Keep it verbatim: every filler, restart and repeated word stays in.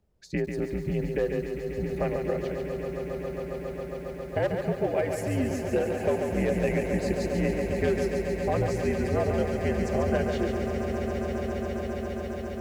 C S O D B embedded in Final Project. I have a couple I Cs that help the Amiga three sixty-eight because honestly there's not enough pins on that chip.